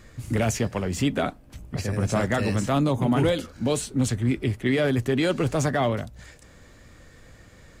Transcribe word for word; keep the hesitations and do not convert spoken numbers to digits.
Gracias por la visita. Gracias por estar acá comentando. Juan Manuel, vos nos escribías del exterior, pero estás acá ahora.